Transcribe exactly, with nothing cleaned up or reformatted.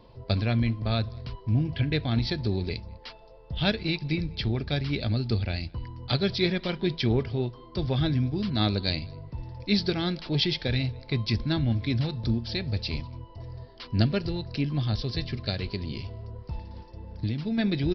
पंद्रह मिनट बाद मुंह ठंडे पानी से धो लें। हर एक दिन छोड़कर ये अमल दोहराएं। अगर चेहरे पर कोई चोट हो तो वहां नींबू ना लगाएं। इस दौरान कोशिश करें कि जितना मुमकिन हो धूप से बचें। नंबर दो, कील मुहासों से छुटकारे के लिए नींबू में मौजूद